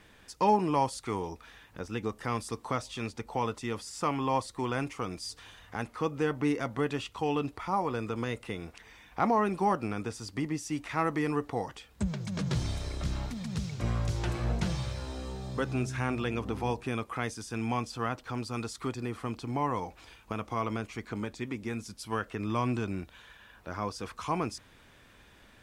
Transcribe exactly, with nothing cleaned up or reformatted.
its own law school, as legal counsel questions the quality of some law school entrants. And could there be a British Colin Powell in the making? I'm Maureen Gordon, and this is B B C Caribbean Report. Britain's handling of the volcano crisis in Montserrat comes under scrutiny from tomorrow, when a parliamentary committee begins its work in London. The House of Commons